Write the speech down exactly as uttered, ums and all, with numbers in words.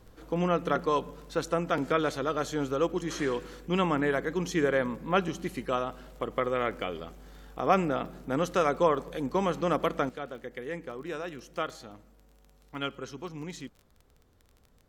com un altre cop s'estan tancant les al·legacions de l'oposició d'una manera que considerem mal justificada per part de l'alcalde. A banda de no estar d'acord en com es dona per tancat el que creiem que hauria d'ajustar-se en el pressupost municipal,